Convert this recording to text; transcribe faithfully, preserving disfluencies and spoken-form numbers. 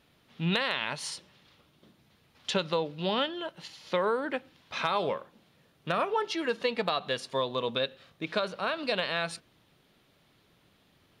mass to the one-third power. Now I want you to think about this for a little bit because I'm gonna ask